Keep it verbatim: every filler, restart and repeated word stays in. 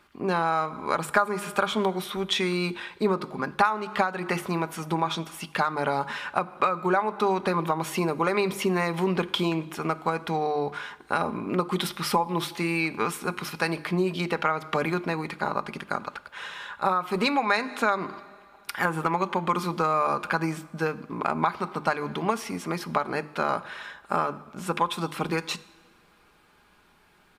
разказани са страшно много случаи, има документални кадри, те снимат с домашната си камера. Голямото, те има двама сина, големия им син е вундеркинд, на, което, на които способности са посветени книги, те правят пари от него и така нататък и така нататък. В един момент, за да могат по-бързо да, така, да, из, да махнат Наталия от дома си, семейство Барнет започва да твърдят, че